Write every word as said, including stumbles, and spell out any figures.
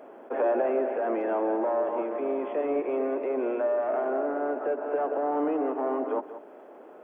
فليس من الله في شيء إلا أن تتقوا منهم